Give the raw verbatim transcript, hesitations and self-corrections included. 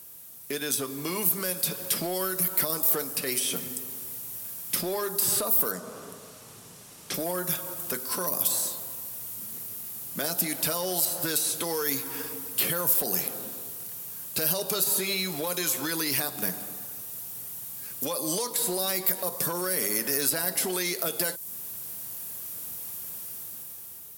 It is a movement toward confrontation, toward suffering, toward the cross. Matthew tells this story carefully to help us see what is really happening. What looks like a parade is actually a declaration.